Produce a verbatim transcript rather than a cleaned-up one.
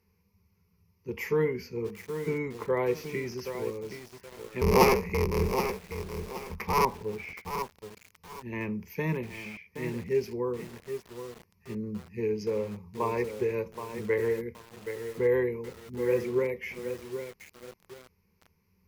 the truth of who Christ Jesus was and what he would accomplish and finish in his work, in his uh, life, death, burial, burial, resurrection.